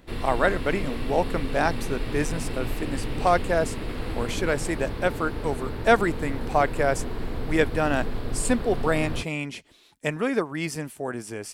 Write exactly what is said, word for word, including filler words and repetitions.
All right, everybody, and welcome back to the Business of Fitness podcast, or should I say the Effort Over Everything podcast. We have done a simple brand change, and really the reason for it is this.